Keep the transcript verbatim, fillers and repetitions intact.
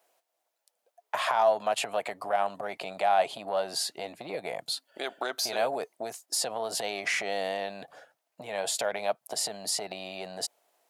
how much of like a groundbreaking guy he was in video games. It rips you it. know, with, with Civilization, you know, starting up the SimCity and the